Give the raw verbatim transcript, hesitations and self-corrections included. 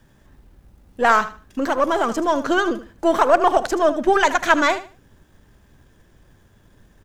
ล่ะมึงขับรถมาสองชั่วโมงครึ่งกูขับรถมาหกชั่วโมงกูพูดอะไรสักคำไหม